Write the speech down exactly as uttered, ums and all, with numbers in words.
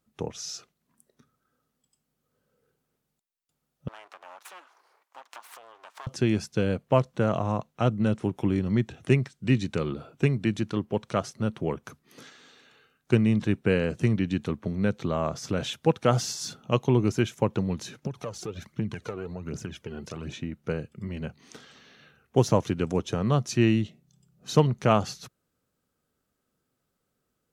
tors. Este partea a ad network-ului numit Think Digital, Think Digital Podcast Network. Când intri pe think digital punct net la slash podcast, acolo găsești foarte mulți podcasteri, printre care mă găsești, bineînțeles, și pe mine. Poți să afli de Vocea Nației, Somncast,